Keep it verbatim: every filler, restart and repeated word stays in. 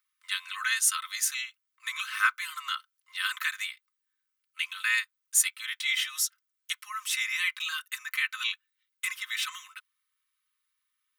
ഞങ്ങളുടെ സർവീസിൽ നിങ്ങൾ ഹാപ്പിയാണെന്നാ ഞാൻ കരുതിയേ. നിങ്ങളുടെ സെക്യൂരിറ്റി ഇഷ്യൂസ് ഇപ്പോഴും ശരിയായിട്ടില്ല എന്ന് കേട്ടതിൽ എനിക്ക് വിഷമമുണ്ട്.